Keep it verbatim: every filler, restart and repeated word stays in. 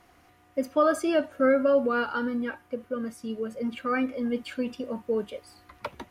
His policy of pro-World War Armagnac diplomacy was enshrined in the Treaty of Bourges.